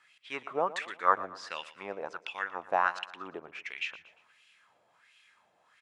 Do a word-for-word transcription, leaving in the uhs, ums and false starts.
He had grown to regard himself merely as a part of a vast blue demonstration.